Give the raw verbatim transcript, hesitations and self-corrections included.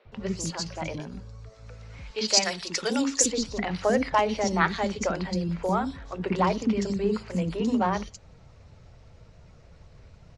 WissenschaftlerInnen. Wir stellen euch die Gründungsgeschichten erfolgreicher, nachhaltiger Unternehmen vor und begleiten deren Weg von der Gegenwart